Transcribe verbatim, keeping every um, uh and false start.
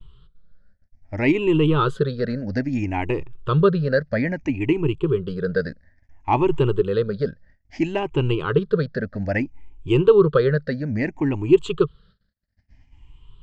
ரயில் நிலைய ஆசிரியரின் உதவியை நாட தம்பதியினர் பயணத்தை இடைமறிக்க வேண்டியிருந்தது. அவர் தனது நிலைமையில் ஹில்லா தன்னை அடைத்து வைத்திருக்கும் வரை எந்த ஒரு பயணத்தையும் மேற்கொள்ள முயற்சிக்க